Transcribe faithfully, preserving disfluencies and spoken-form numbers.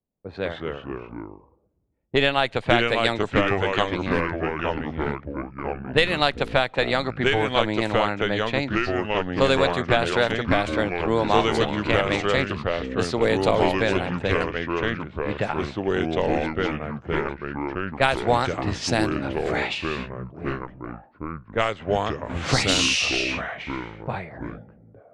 Was there. Was there. He didn't like the fact that younger people were coming in. They didn't like the fact that younger people were coming in and wanted to make changes. So they went through pastor after pastor and threw them out and said, you can't make changes. This is the way it's always been, and I'm thinking, we die. This is the way it's always been, and I'm thinking, God's wanting to send a fresh, God's wanting to send a fresh fire.